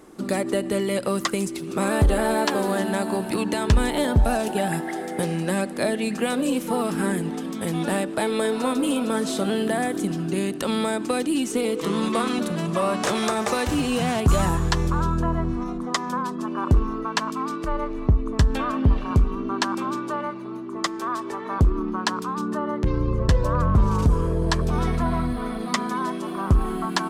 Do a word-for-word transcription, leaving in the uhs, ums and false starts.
Got that the little things to matter, but when I go build down my empire, yeah. When I carry Grammy for hand, when I buy my mommy mansion, that in day to my body say tumbang tumba to my body, yeah, yeah.